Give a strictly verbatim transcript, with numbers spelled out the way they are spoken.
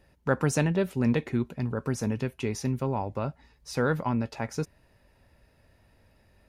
Representative Linda Koop and Representative Jason Villalba serve on the Texas